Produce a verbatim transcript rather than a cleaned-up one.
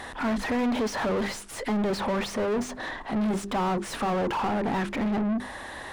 Arthur and his hosts and his horses and his dogs followed hard after him.